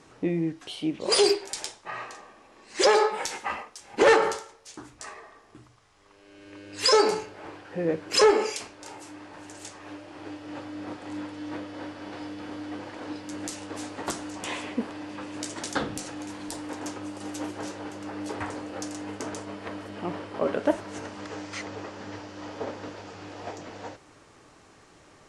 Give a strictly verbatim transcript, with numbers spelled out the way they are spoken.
Ypsiva. Hö. No, odota.